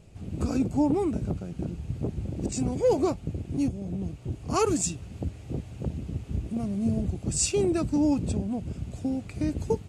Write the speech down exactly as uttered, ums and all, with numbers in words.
外交問題抱えてるうちの方が日本の主。今の日本国は侵略王朝の後継国